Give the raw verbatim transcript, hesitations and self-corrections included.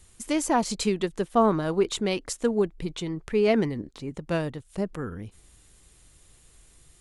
It's this attitude of the farmer which makes the wood pigeon preeminently the bird of February.